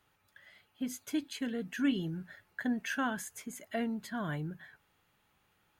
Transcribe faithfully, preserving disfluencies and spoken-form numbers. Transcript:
His titular dream contrasts his own time